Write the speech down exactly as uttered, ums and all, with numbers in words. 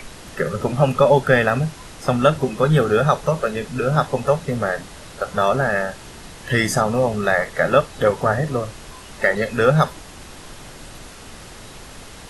kiểu nó cũng không có ok lắm ấy. Xong lớp cũng có nhiều đứa học tốt và những đứa học không tốt, nhưng mà thật đó là thi xong đúng không là cả lớp đều qua hết luôn, cả những đứa học